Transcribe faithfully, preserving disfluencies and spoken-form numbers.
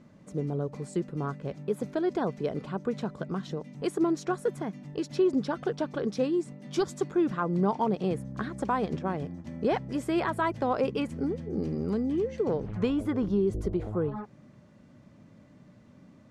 in my local supermarket. It's a Philadelphia and Cadbury chocolate mashup. It's a monstrosity. It's cheese and chocolate, chocolate and cheese. Just to prove how not on it is, I had to buy it and try it. Yep, you see, as I thought, it is mm, unusual. These are the years to be free.